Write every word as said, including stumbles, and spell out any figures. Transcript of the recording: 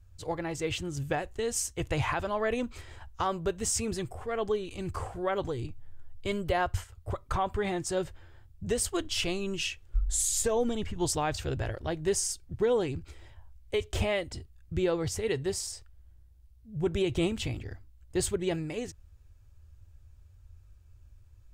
organizations vet this if they haven't already. Um, but this seems incredibly, incredibly in-depth, comprehensive. This would change so many people's lives for the better. Like this really, it can't be overstated. This would be a game changer. This would be amazing.